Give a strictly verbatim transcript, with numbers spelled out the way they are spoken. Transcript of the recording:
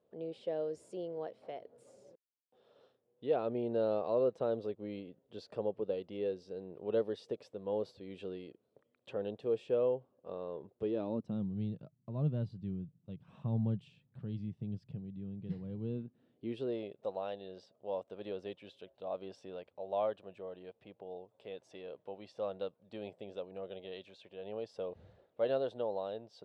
new shows, seeing what fits? Yeah, I mean, uh, a lot of the times, like, we just come up with ideas, and whatever sticks the most, we usually turn into a show. Um, but yeah, all the time. I mean, a lot of it has to do with, like, how much crazy things can we do and get away with. Usually the line is, well, if the video is age restricted, obviously, like, a large majority of people can't see it, but we still end up doing things that we know are going to get age restricted anyway. So right now there's no lines. So